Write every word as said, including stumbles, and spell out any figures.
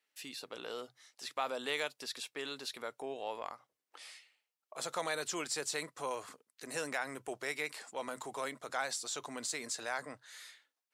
fis og ballade. Det skal bare være lækkert, det skal spille, det skal være gode råvarer. Og så kommer jeg naturligt til at tænke på den hedengangne Bo Bæk, ikke? Hvor man kunne gå ind på Geist, og så kunne man se en tallerken